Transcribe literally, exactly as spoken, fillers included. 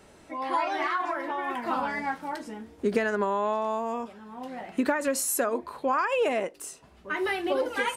Well, right now we're coloring, coloring our cars in. You're getting them all. Getting them all ready. You guys are so quiet. I might make